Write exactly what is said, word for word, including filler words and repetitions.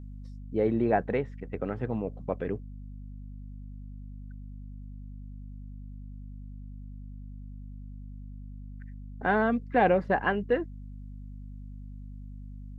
y hay Liga tres, que se conoce como Copa Perú. Ah, claro, o sea, antes